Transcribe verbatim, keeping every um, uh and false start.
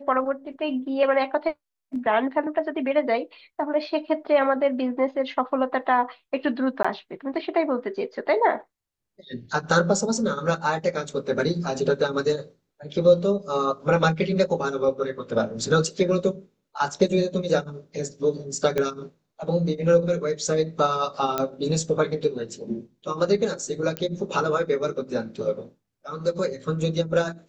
পরবর্তীতে গিয়ে মানে এক কথায় ব্র্যান্ড ভ্যালুটা যদি বেড়ে যায়, তাহলে সেক্ষেত্রে আমাদের বিজনেসের সফলতাটা একটু দ্রুত আসবে। তুমি তো সেটাই বলতে চেয়েছো, তাই না? আর তার পাশাপাশি না আমরা আর একটা কাজ করতে পারি, আর যেটাতে আমাদের আর কি বলতো আহ, আমরা মার্কেটিংটা খুব ভালোভাবে করে করতে পারবো। সেটা হচ্ছে কি বলতো, আজকে যদি তুমি জানো ফেসবুক, ইনস্টাগ্রাম এবং বিভিন্ন রকমের ওয়েবসাইট বা বিজনেস প্রোফাইল কিন্তু রয়েছে। তো আমাদেরকে না সেগুলাকে খুব ভালোভাবে ব্যবহার করতে জানতে হবে। কারণ দেখো, এখন যদি আমরা